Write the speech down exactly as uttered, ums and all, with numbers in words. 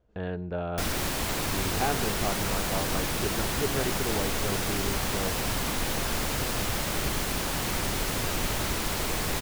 and uh, we have been talking about like getting, getting ready for the whitetail season. So